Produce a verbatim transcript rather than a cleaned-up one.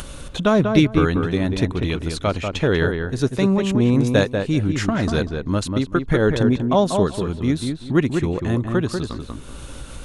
To dive deeper into the antiquity of the Scottish Terrier is a thing which means that he who tries it must be prepared to meet all sorts of abuse, ridicule, and criticism.